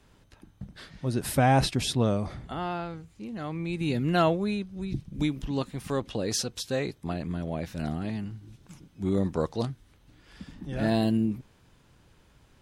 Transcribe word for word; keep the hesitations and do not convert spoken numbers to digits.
Was it fast or slow? Uh, you know, medium. No, we we we were looking for a place upstate, my my wife and I, and we were in Brooklyn. Yeah. And